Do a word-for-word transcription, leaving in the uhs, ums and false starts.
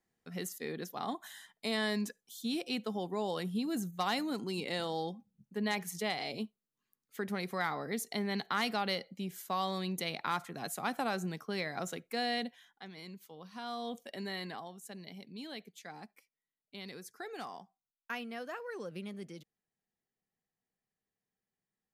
his food as well. And he ate the whole roll, and he was violently ill the next day for twenty-four hours. And then I got it the following day after that. So I thought I was in the clear. I was like, good, I'm in full health. And then all of a sudden it hit me like a truck, and it was criminal. I know that we're living in the digital